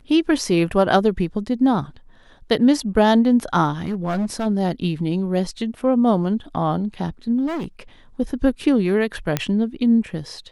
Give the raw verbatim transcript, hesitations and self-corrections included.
He perceived what other people did not, that Miss Brandon's eye once on that evening rested for a moment on Captain Lake with a peculiar expression of interest.